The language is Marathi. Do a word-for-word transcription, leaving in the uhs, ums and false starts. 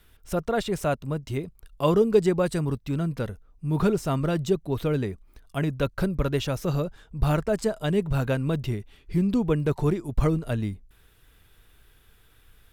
सतराशे सात मध्ये औरंगजेबाच्या मृत्यूनंतर मुघल साम्राज्य कोसळले आणि दख्खन प्रदेशासह भारताच्या अनेक भागांमध्ये हिंदू बंडखोरी उफाळून आली.